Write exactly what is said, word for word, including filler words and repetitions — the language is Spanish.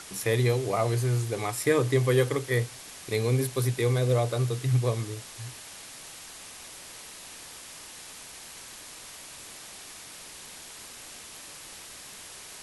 ¿En serio? Wow, eso es demasiado tiempo. Yo creo que ningún dispositivo me ha durado tanto tiempo a mí.